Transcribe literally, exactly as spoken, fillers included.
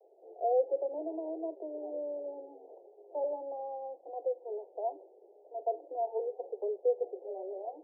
Ε, και το μήνυμα είναι ότι θέλω να σταματήσουμε αυτό, να υπάρξει μια βούληση από την πολιτεία και την κοινωνία.